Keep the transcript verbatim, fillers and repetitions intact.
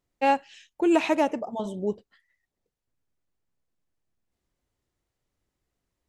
كل حاجة هتبقى مظبوطة.